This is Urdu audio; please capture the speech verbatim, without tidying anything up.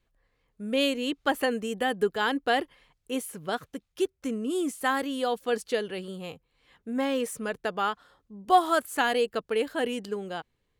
میری پسندیدہ دکان پر اس وقت کتنی ساری آفرز چل رہی ہیں۔ میں اس مرتبہ بہت سارے کپڑے خرید لوں گا۔